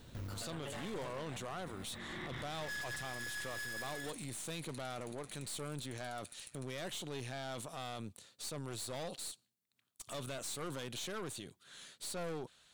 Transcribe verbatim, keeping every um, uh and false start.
some of you, our own drivers, about autonomous trucking, about what you think about it, what concerns you have. And we actually have um, some results of that survey to share with you. So